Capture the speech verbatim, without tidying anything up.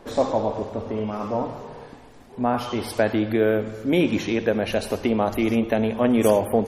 szakavatott a témában, másrészt pedig mégis érdemes ezt a témát érinteni, annyira fontos